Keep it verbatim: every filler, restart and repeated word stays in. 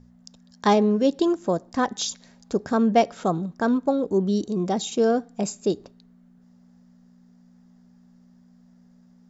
I am waiting for Tahj to come back from Kampong Ubi Industrial Estate.